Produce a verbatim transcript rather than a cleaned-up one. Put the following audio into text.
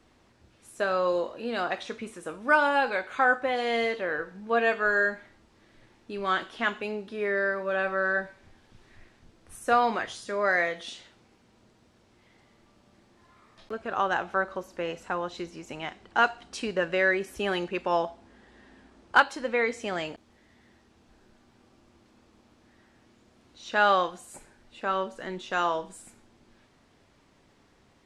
So, you know, extra pieces of rug or carpet or whatever you want, camping gear, whatever. So much storage. Look at all that vertical space, how well she's using it. Up to the very ceiling, people. Up to the very ceiling. Shelves, shelves and shelves.